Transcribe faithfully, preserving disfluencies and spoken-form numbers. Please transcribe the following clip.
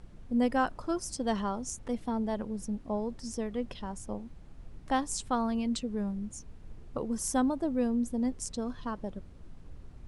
When they got close to the house, they found that it was an old deserted castle, fast falling into ruins, but with some of the rooms in it still habitable.